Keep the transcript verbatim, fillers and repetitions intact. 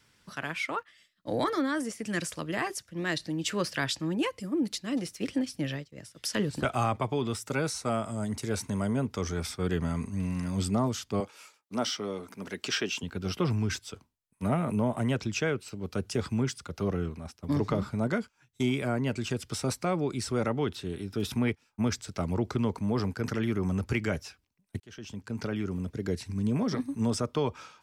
хорошо, он у нас действительно расслабляется, понимает, что ничего страшного нет, и он начинает действительно снижать вес. Абсолютно. А по поводу стресса, интересный момент тоже я в свое время узнал, что наш, например, кишечник, это же тоже мышцы. Да, но они отличаются вот от тех мышц, которые у нас там в руках uh-huh. и ногах, и они отличаются по составу и своей работе. И то есть мы мышцы там рук и ног можем контролируемо напрягать, а кишечник контролируемо напрягать мы не можем, uh-huh. но зато